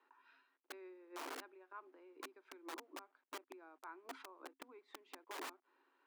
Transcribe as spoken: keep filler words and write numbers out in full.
Øh, jeg bliver ramt af ikke at føle mig god nok. Jeg bliver bange for, at du ikke synes, jeg er god nok.